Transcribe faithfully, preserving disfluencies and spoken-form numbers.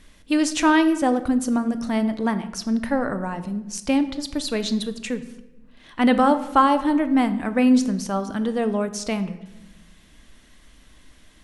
He was trying his eloquence among the clan at Lennox when Kerr, arriving, stamped his persuasions with truth, and above five hundred men arranged themselves under their lord's standard.